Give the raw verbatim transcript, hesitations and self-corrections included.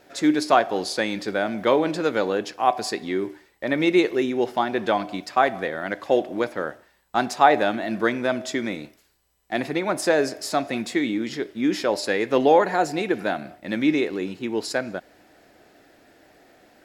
two disciples, saying to them, "Go into the village opposite you, and immediately you will find a donkey tied there and a colt with her. Untie them and bring them to me. And if anyone says something to you, you shall say, 'The Lord has need of them,' and immediately he will send them."